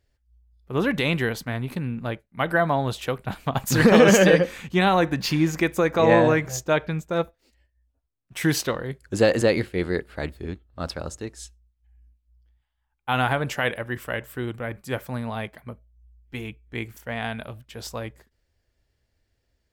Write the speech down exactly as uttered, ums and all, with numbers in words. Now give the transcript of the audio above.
But those are dangerous, man. You can like my grandma almost choked on mozzarella stick. You know how like the cheese gets like all yeah. like stuck and stuff. True story. Is that is that your favorite fried food? Mozzarella sticks? I don't know. I haven't tried every fried food, but I definitely like. I'm a big big fan of just like